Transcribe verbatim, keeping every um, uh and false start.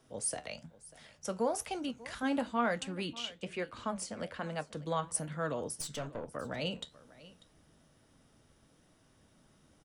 setting. So goals can be kind of hard to reach if you're constantly coming up to blocks and hurdles to jump over, right?